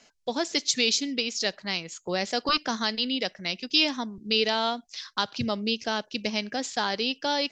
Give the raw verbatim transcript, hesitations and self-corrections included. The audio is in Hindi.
बहुत सिचुएशन बेस्ड रखना है इसको, ऐसा कोई कहानी नहीं रखना है, क्योंकि ये हम मेरा, आपकी मम्मी का, आपकी बहन का, सारे का एक